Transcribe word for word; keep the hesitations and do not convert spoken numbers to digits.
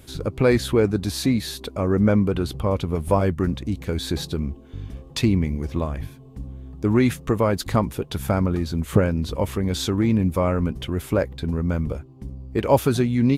a place where the deceased are remembered as part of a vibrant ecosystem teeming with life. The reef provides comfort to families and friends, offering a serene environment to reflect and remember. It offers a unique